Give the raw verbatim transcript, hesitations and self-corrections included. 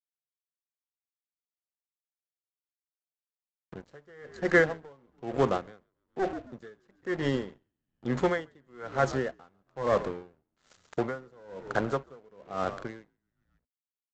책을, 책을 한번 보고 나면 꼭 이제 책들이 인포메이티브하지 않더라도 보면서 간접적으로 아, 그